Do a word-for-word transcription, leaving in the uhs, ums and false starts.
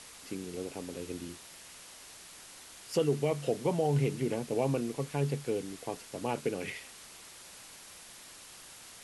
จริงเราจะทำอะไรกันดีสรุปว่าผมก็มองเห็นอยู่นะแต่ว่ามันค่อนข้างจะเกินความสามารถไปหน่อย